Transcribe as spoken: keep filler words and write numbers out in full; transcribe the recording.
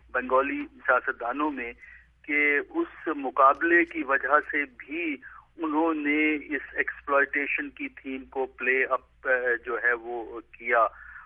बंगाली सियासतदानों में कि उस मुकाबले की वजह से भी उन्होंने इस एक्सप्लॉयटेशन की थीम को प्ले अप जो है वो किया